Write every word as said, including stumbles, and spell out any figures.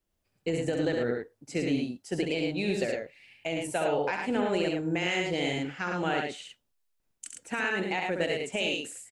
is delivered to the to the end user. And so I can only imagine how much time and effort that it takes